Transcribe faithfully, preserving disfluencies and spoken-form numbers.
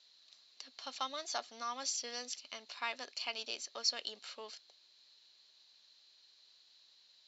The performance of normal students and private candidates also improved.